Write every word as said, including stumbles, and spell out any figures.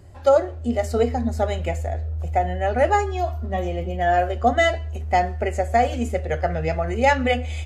pastor y las ovejas no saben qué hacer. Están en el rebaño, nadie les viene a dar de comer, están presas ahí, dice, pero acá me voy a morir de hambre.